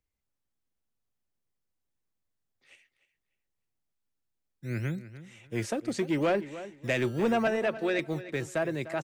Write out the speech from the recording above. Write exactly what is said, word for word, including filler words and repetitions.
Ujú. Exacto, sí que igual de alguna manera puede compensar en el caso